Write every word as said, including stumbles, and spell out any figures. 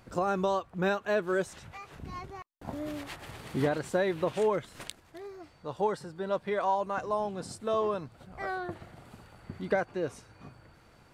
Climb up Mount Everest. You gotta save the horse. The horse has been up here all night long and snowing. You got this.